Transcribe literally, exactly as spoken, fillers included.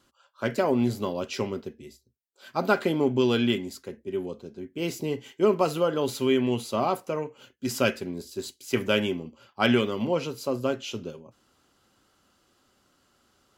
хотя он не знал, о чем эта песня. Однако ему было лень искать перевод этой песни, и он позволил своему соавтору, писательнице с псевдонимом Алена Может, создать шедевр.